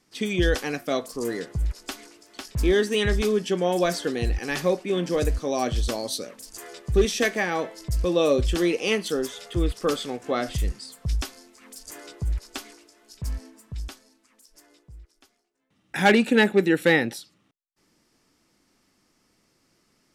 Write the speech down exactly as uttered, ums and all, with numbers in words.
two-year N F L career. Here's the interview with Jamal Westerman, and I hope you enjoy the collages also. Please check out below to read answers to his personal questions. How do you connect with your fans?